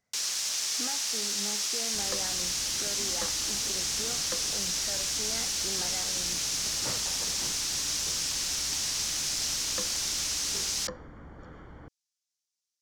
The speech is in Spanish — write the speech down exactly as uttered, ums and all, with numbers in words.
Macy nació en Miami, Florida y creció en Georgia y Maryland.